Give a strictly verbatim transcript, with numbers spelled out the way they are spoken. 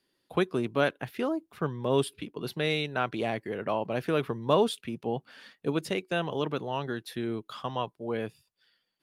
quickly, but I feel like for most people, this may not be accurate at all, but I feel like for most people, it would take them a little bit longer to come up with